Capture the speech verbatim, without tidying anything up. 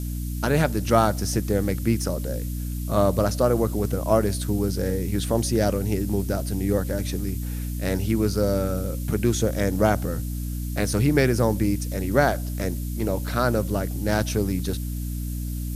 I didn't have the drive to sit there and make beats all day. Uh, but I started working with an artist who was a, he was from Seattle and he had moved out to New York actually. And he was a producer and rapper. And so he made his own beats and he rapped and, you know, kind of like naturally just